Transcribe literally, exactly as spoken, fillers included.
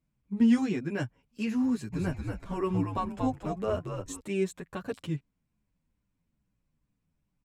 ꯃꯤꯑꯣꯏ ꯑꯗꯨꯅ ꯏꯔꯨꯖꯗꯨꯅ ꯊꯧꯔꯝ ꯄꯥꯡꯊꯣꯛꯅꯕ ꯁ꯭ꯇꯦꯖꯇ ꯀꯥꯈꯠꯈꯤ꯫